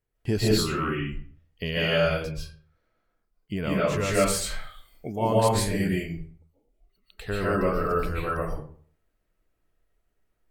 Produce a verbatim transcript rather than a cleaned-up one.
history and, and you know, you know just, just long-standing care about the earth, care about